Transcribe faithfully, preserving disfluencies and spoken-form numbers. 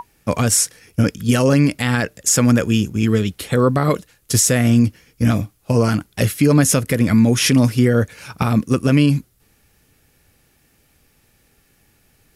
us, you know, yelling at someone that we, we really care about to saying, you know, hold on, I feel myself getting emotional here. Um, let, let me